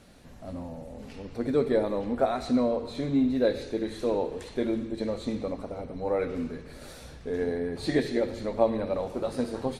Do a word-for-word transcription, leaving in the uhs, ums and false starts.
あの時々あの昔の就任時代知ってる人知ってるうちの信徒の方々もおられるんで、えー、しげしげ私の顔見ながら奥田先生年